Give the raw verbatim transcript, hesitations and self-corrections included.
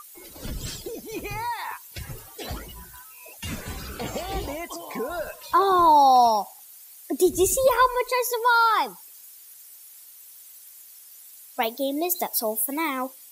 And it's good. Oh, did you see how much I survived? Right, gamers, that's all for now.